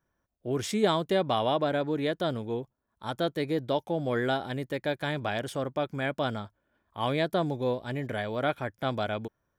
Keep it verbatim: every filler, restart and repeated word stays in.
होरशी हांव त्या भावा बाराबोर येतां न्हू गो, आतां तेगे दोको मोडला आनी तेका कांय भायर सोरपाक मेळपाना, हांव येतां मुगो आनी ड्रायव्हराक हाडटां बाराबोर